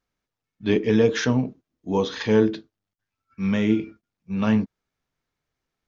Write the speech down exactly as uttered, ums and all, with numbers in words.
The election was held May nineteenth.